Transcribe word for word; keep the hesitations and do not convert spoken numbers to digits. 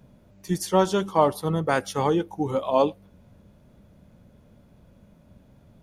تیتراژ کارتون بچههای کوه آلپ